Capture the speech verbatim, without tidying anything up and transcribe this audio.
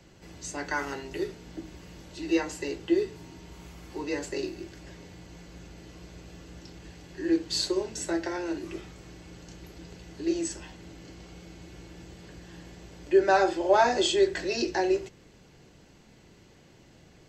cent quarante-deux, du verset deux au verset huit. Le psaume cent quarante-deux. Lisons. De ma voix, je crie à l'Éternel.